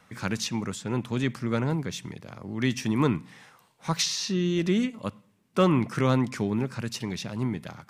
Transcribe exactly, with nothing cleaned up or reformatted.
가르침으로서는 도저히 불가능한 것입니다. 우리 주님은 확실히 어떤 그러한 교훈을 가르치는 것이 아닙니다.